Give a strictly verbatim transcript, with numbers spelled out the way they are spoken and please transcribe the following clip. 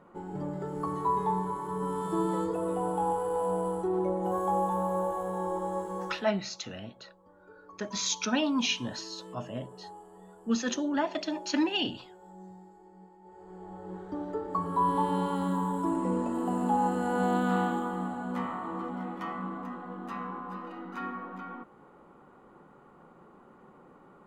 Close to it, that the strangeness of it was at all evident to me.